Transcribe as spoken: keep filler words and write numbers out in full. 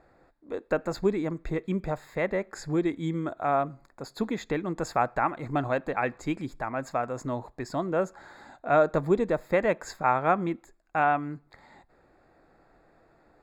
das wurde ihm per, ihm per FedEx wurde ihm äh, das zugestellt und das war damals, ich meine heute alltäglich, damals war das noch besonders, äh, da wurde der FedEx-Fahrer mit ähm,